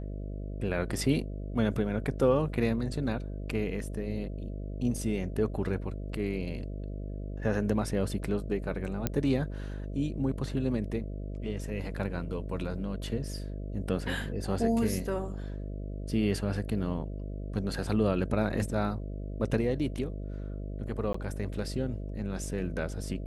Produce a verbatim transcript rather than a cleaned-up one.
Claro que sí. Bueno, primero que todo, quería mencionar que este incidente ocurre porque se hacen demasiados ciclos de carga en la batería y muy posiblemente eh, se deje cargando por las noches. Entonces, eso hace que, Justo. sí, eso hace que no, pues no sea saludable para esta batería de litio, lo que provoca esta inflación en las celdas. Así